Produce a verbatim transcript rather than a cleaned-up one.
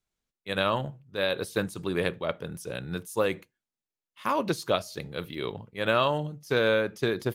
you know, that ostensibly they had weapons in. It's like, how disgusting of you, you know, to to to